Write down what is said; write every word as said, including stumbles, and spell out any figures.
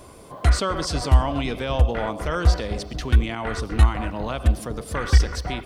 Services are only available on Thursdays between the hours of nine and eleven for the first six people.